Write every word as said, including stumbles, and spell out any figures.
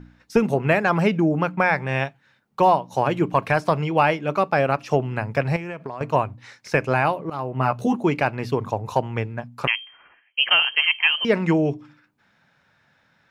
ซึ่งผมแนะนำให้ดูมากๆนะฮะก็ขอให้หยุดพอดแคสต์ตอนนี้ไว้แล้วก็ไปรับชมหนังกันให้เรียบร้อยก่อนเสร็จแล้วเรามาพูดคุยกันในส่วนของคอมเมนต์นะครับยังอยู่